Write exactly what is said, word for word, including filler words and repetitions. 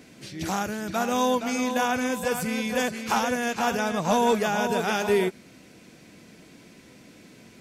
کربلا می‌لرزه زیر هر قدم های علی.